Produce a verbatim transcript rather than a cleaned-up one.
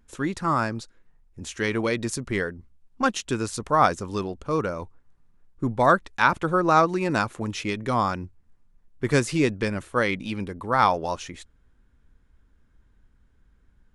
three times and straightway disappeared, much to the surprise of little Toto, who barked after her loudly enough when she had gone, because he had been afraid even to growl while she